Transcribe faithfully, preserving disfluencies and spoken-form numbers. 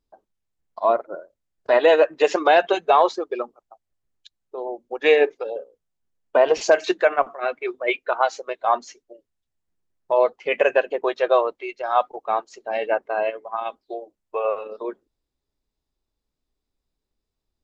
और पहले अगर जैसे मैं तो एक गांव से बिलोंग करता हूँ, तो मुझे अ, पहले सर्च करना पड़ा कि भाई कहाँ से मैं काम सीखूं। और थिएटर करके कोई जगह होती है जहाँ आपको काम सिखाया जाता है, वहाँ आपको अ, रोज